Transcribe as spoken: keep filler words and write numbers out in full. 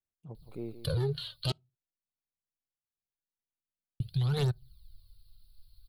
اوكي. تمام. طيب معايا